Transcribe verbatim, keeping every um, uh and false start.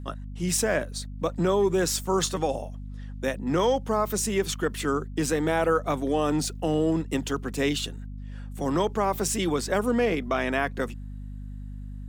He says, "But know this first of all, that no prophecy of Scripture is a matter of one's own interpretation. For no prophecy was ever made by an act of